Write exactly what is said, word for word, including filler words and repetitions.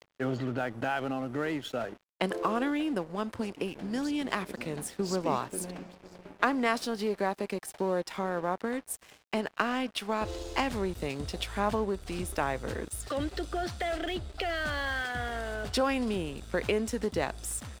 It was like diving on a gravesite. And honoring the one point eight million Africans who were lost. I'm National Geographic explorer Tara Roberts, and I dropped everything to travel with these divers. Come to Costa Rica! Join me for Into the Depths,